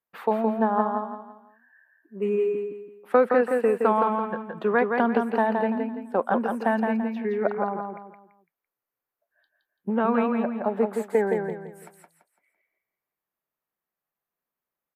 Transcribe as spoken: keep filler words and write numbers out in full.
phone now. The focus is on direct understanding, so understanding through our knowing of experience.